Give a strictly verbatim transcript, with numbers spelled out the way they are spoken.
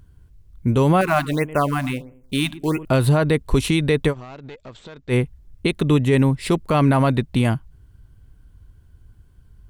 ਦੋਵਾਂ ਰਾਜਨੇਤਾਵਾਂ ਨੇ ਈਦ ਉਲ ਅਜ਼ਹਾ ਦੇ ਖੁਸ਼ੀ ਦੇ ਤਿਉਹਾਰ ਦੇ ਅਵਸਰ ਤੇ ਇੱਕ ਦੂਜੇ ਨੂੰ ਸ਼ੁਭਕਾਮਨਾਵਾਂ ਦਿੱਤੀਆਂ।